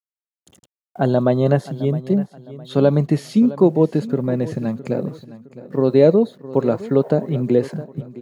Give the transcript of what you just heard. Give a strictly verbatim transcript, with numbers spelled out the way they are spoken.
A la mañana siguiente, solamente cinco botes permanecen anclados, rodeados por la flota inglesa.